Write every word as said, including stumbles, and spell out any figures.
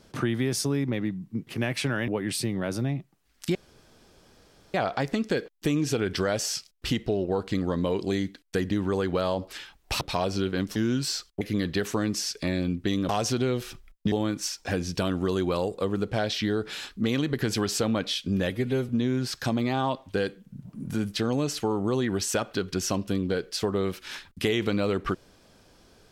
previously, maybe connection or what you're seeing resonate? Yeah. Yeah, I think that things that address people working remotely, they do really well. Positive influence, making a difference and being a positive influence has done really well over the past year, mainly because there was so much negative news coming out that the journalists were really receptive to something that sort of gave another perspective